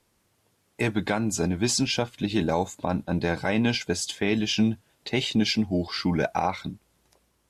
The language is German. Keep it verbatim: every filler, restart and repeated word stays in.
Er begann seine wissenschaftliche Laufbahn an der Rheinisch-Westfälischen Technischen Hochschule Aachen.